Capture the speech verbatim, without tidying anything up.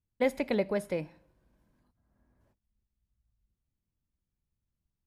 Este que le cueste.